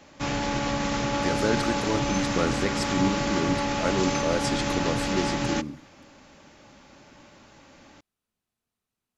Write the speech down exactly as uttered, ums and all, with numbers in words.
Der Weltrekord liegt bei sechs Minuten und einunddreißig Komma vier Sekunden.